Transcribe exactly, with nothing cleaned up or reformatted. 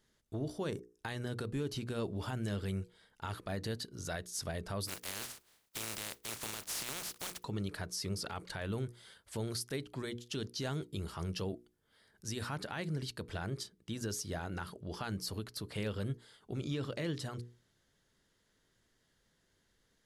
Wu Hui, eine gebürtige Wuhanerin, arbeitet seit zweitausendelf in der Informations- und Kommunikationsabteilung von State Grid Zhejiang in Hangzhou. Sie hat eigentlich geplant, dieses Jahr nach Wuhan zurückzukehren, um ihre Eltern